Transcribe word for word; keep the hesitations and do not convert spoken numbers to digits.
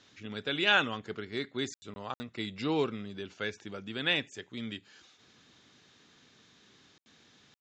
cinema italiano, anche perché questi sono anche i giorni del Festival di Venezia, quindi